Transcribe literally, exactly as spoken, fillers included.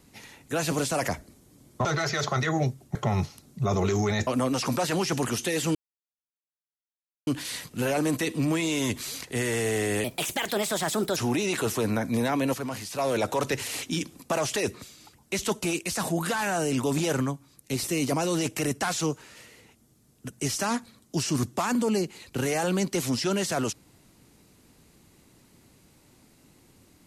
Gracias por estar acá. Muchas gracias, Juan Diego, con la W N. No, nos complace mucho porque usted es un realmente muy eh, experto en estos asuntos jurídicos, fue ni nada menos fue magistrado de la Corte. Y para usted, esto que esta jugada del gobierno, este llamado decretazo, está usurpándole realmente funciones a los